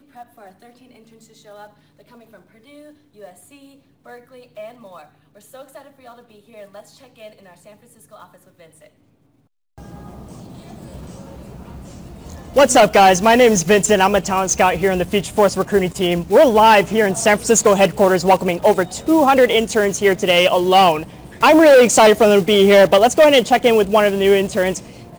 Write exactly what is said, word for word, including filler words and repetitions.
Prep for our thirteen interns to show up. They're coming from Purdue, U S C, Berkeley, and more. We're so excited for y'all to be here, and let's check in in our San Francisco office with Vincent. What's up, guys? My name is Vincent. I'm a talent scout here on the Future Force recruiting team. We're live here in San Francisco headquarters, welcoming over two hundred interns here today alone. I'm really excited for them to be here, but let's go ahead and check in with one of the new interns.